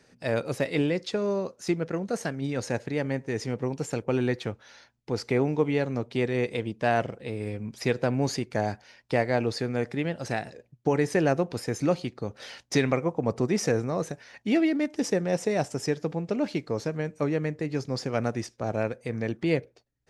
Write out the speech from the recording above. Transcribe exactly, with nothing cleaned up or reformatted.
Eh, o sea, el hecho, si me preguntas a mí, o sea, fríamente, si me preguntas tal cual el hecho, pues que un gobierno quiere evitar em, cierta música que haga alusión al crimen, o sea, por ese lado, pues es lógico. Sin embargo, como tú dices, ¿no? O sea, y obviamente se me hace hasta cierto punto lógico, o sea, me- obviamente ellos no se van a disparar en el pie.